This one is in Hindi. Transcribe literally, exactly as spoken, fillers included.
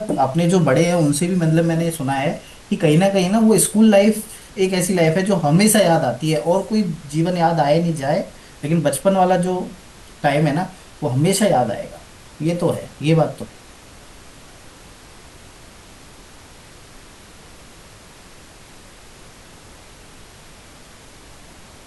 अपने जो बड़े हैं उनसे भी मतलब मैंने सुना है कि कहीं ना कहीं ना वो स्कूल लाइफ एक ऐसी लाइफ है जो हमेशा याद आती है, और कोई जीवन याद आए नहीं जाए, लेकिन बचपन वाला जो टाइम है ना वो हमेशा याद आएगा। ये तो है, ये बात तो है।